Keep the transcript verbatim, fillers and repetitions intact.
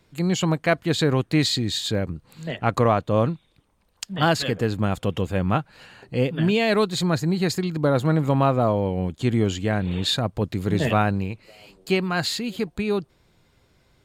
ξεκινήσω με κάποιες ερωτήσεις ναι. ακροατών, ναι, άσχετες με αυτό το θέμα. Ε, ναι. Μία ερώτηση μας την είχε στείλει την περασμένη εβδομάδα ο κύριος Γιάννης από τη Βρισβάνη ναι. και μας είχε πει ότι